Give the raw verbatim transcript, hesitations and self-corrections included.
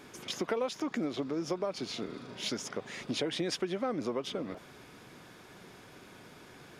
Sztuka dla sztuki, no, żeby zobaczyć wszystko. Niczego się nie spodziewamy, zobaczymy.